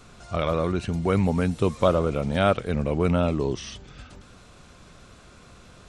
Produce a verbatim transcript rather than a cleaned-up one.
agradables y un buen momento para veranear. Enhorabuena a los